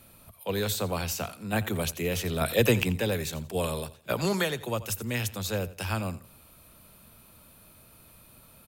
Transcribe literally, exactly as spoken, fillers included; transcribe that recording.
oli jossain vaiheessa näkyvästi esillä, etenkin television puolella. Ja mun mielikuva tästä miehestä on se, että hän on